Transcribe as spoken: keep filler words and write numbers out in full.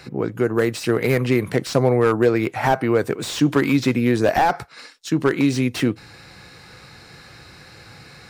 with good rates through Angie and picked someone we were really happy with. It was super easy to use the app, super easy to